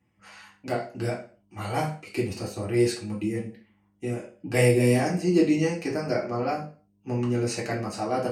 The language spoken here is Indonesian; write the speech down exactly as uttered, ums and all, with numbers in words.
Nggak nggak malah bikin instastories, kemudian ya gaya-gayaan sih jadinya, kita nggak malah menyelesaikan masalah